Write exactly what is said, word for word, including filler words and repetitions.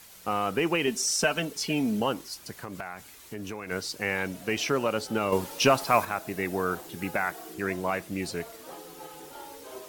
Uh, they waited seventeen months to come back and join us, and they sure let us know just how happy they were to be back hearing live music.